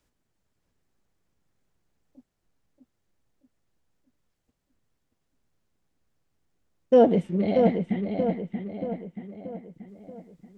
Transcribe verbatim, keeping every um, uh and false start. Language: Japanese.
そうですね。そうですね。そうですね。